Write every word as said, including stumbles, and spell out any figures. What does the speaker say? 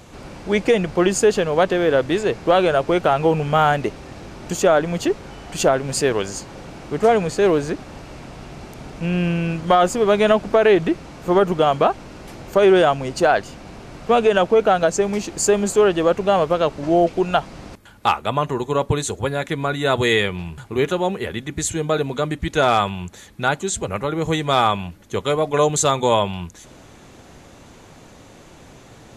weekend police station oba tebeera busy twagenda kwekanga onu Monday tukyali muki tukyali mu Serozi bwe twali mu Serozi mm, basibe bagenda ku parade fe batugamba fayiro ya mwekyali twagenda kwekanga same, same story gye batugamba paka ku lwokuna agamba nti olukwe lwa poliisi okubanyako emmali yaabwe lwetabamu yali D P C w'Embale Mugambi Peter n'akyusibwa n'atwalibwa e Hoima kyokka bwe baggulawo omusango